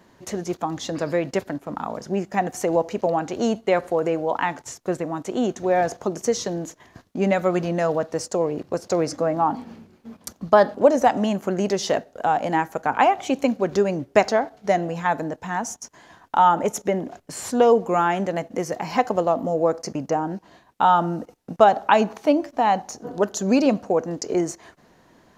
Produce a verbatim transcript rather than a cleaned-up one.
utility functions are very different from ours. We kind of say, well, people want to eat, therefore they will act because they want to eat. Whereas politicians, you never really know what the story, what story is going on. But what does that mean for leadership uh, in Africa? I actually think we're doing better than we have in the past. Um, it's been a slow grind, and it, there's a heck of a lot more work to be done. Um, but I think that what's really important is